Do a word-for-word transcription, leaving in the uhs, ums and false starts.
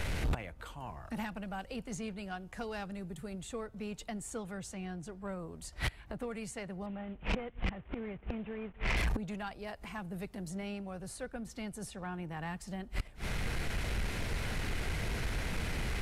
by a car. It happened about eight this evening on Coe Avenue between Short Beach and Silver Sands roads. Authorities say the woman hit has serious injuries. We do not yet have the victim's name or the circumstances surrounding that accident.